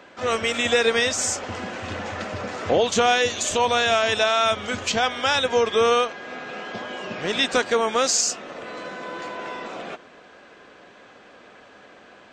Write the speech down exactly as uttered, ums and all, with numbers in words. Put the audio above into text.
Millilerimiz Olcay sol ayağıyla mükemmel vurdu. Milli takımımız